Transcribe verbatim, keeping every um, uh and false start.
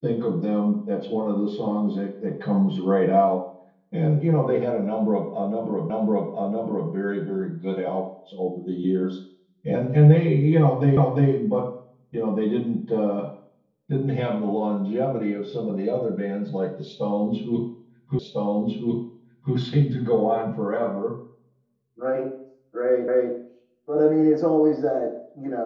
Think of Them. That's one of the songs that, that comes right out. And, you know, they had a number of, a number of, number of, a number of very, very good albums over the years. And, and they, you know, they, you know, they, but, you know, they didn't, uh, didn't have the longevity of some of the other bands like the Stones, who, who Stones, who, who seem to go on forever. Right, right, right. But I mean, it's always that, you know,